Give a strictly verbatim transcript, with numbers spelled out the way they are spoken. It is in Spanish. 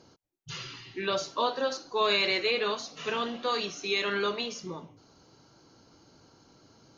Los otros coherederos pronto hicieron lo mismo.